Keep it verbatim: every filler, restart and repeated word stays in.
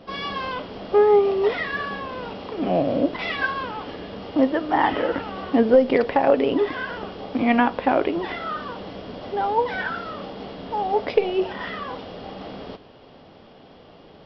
Oh. What's the matter? It's like you're pouting. You're not pouting. No? Okay.